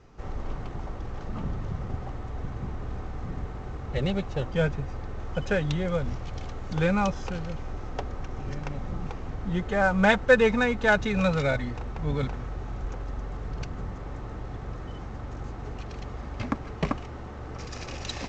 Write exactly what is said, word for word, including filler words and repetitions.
है नहीं पिक्चर? क्या चीज़? अच्छा ये वाली लेना उससे जो ये क्या मैप पे देखना ये क्या चीज़ नज़र आ रही है गूगल पे।